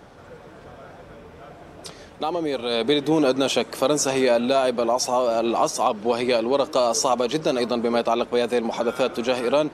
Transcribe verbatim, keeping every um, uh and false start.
نعم أمير، بدون أدنى شك فرنسا هي اللاعب الأصعب وهي الورقة الصعبة جدا أيضا بما يتعلق بهذه المحادثات تجاه إيران.